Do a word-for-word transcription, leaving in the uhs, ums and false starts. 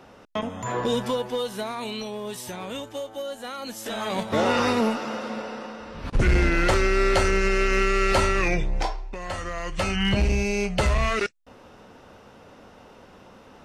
O popozão no chão, e o popozão no chão. Eu parado no